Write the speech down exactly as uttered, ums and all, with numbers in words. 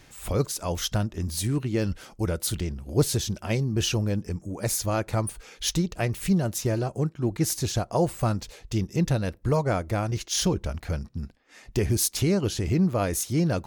Volksaufstand in Syrien oder zu den russischen Einmischungen im U S-Wahlkampf steht ein finanzieller und logistischer Aufwand, den Internetblogger gar nicht schultern könnten. Der hysterische Hinweis jener